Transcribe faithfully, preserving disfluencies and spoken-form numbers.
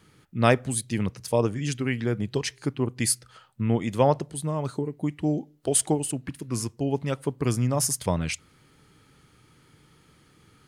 най-позитивната. Това да видиш други гледни точки като артист. Но и двамата познаваме хора, които по-скоро се опитват да запълват някаква празнина с това нещо.